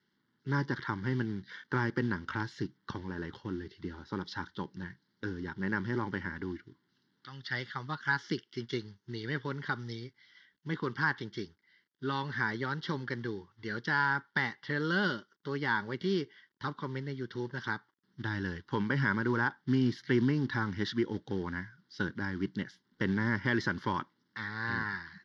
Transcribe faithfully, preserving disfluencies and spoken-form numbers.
น่าจะทำให้มันกลายเป็นหนังคลาสสิกของหลายๆคนเลยทีเดียวสำหรับฉากจบนะเอออยากแนะนำให้ลองไปหาดูดูต้องใช้คำว่าคลาสสิกจริงๆหนีไม่พ้นคำนี้ไม่ควรพลาดจริงๆลองหาย้อนชมกันดูเดี๋ยวจะแปะเทรลเลอร์ตัวอย่างไว้ที่ท็อปคอมเมนต์ใน YouTube นะครับได้เลยผมไปหามาดูแล้วมีสตรีมมิ่งทาง เอช บี โอ Go นะเสิร์ชได้ Witness เป็นหน้า Harrison Ford อ่า